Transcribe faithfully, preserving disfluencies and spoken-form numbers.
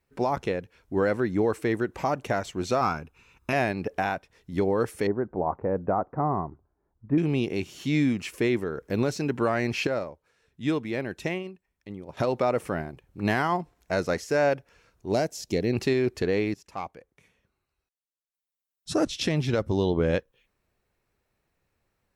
Blockhead wherever your favorite podcasts reside and at your favorite blockhead dot com. Do me a huge favor and listen to Brian's show. You'll be entertained and you'll help out a friend. Now, as I said, let's get into today's topic. So let's change it up a little bit.